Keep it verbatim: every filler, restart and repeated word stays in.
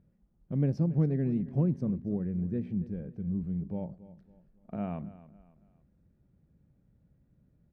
I mean, at some point they're going to need points on the board in addition to, to moving the ball. Um,